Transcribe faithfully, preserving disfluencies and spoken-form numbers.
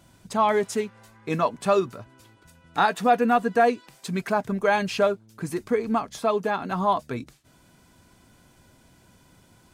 entirety in October. I had to add another date to me Clapham Ground show because it pretty much sold out in a heartbeat.